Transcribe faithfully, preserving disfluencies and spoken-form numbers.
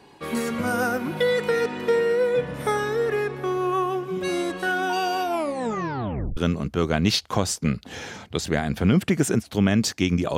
내 맘이 und Bürger nicht kosten. Das wäre ein vernünftiges Instrument gegen die